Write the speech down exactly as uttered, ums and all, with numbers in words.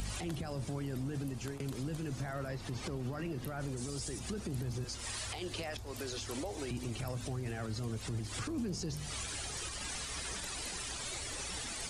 in California, living the dream, living in paradise, but still running and thriving a real estate flipping business and cash flow business remotely in California and Arizona through his proven system.